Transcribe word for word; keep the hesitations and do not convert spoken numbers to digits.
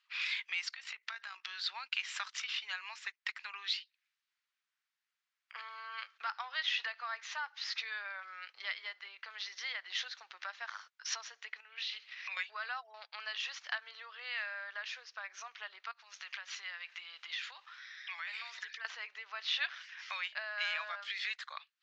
Mais est-ce que c'est pas d'un besoin qu'est sortie finalement cette technologie? Mmh, bah, en vrai, je suis d'accord avec ça, parce que euh, il y a, il y a des, comme j'ai dit, il y a des choses qu'on peut pas faire sans cette technologie. Oui, Ou alors, on, on a juste amélioré euh, la chose. Par exemple, à l'époque, on se déplaçait avec des, des chevaux. oui, Maintenant, on se déplace avec des voitures. oui. Et on va Euh, plus vite, quoi.